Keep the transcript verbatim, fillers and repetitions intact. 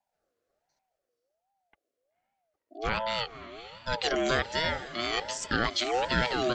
Yani bu durumlarda e, biz acil müdahale